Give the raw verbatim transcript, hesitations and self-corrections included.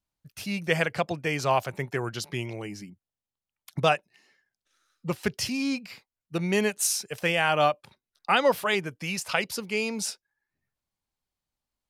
fatigue. They had a couple of days off. I think they were just being lazy. But the fatigue, the minutes, if they add up, I'm afraid that these types of games,